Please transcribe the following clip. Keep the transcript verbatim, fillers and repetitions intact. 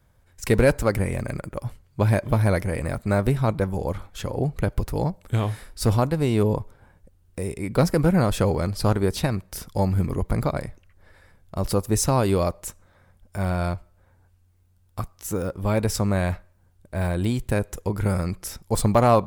Ska jag berätta vad grejen är nu då? Vad, he- vad hela grejen är att när vi hade vår show, Preppo två, ja. så hade vi ju i ganska början av showen så hade vi ett skämt om humorgruppen Kai. Alltså att vi sa ju att uh, att uh, vad är det som är uh, litet och grönt och som bara